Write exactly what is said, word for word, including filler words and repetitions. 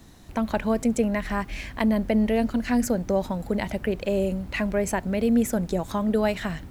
ต้องขอโทษจริงๆนะคะอันนั้นเป็นเรื่องค่อนข้างส่วนตัวของคุณอรรถกฤษเองทางบริษัทไม่ได้มีส่วนเกี่ยวข้องด้วยค่ะ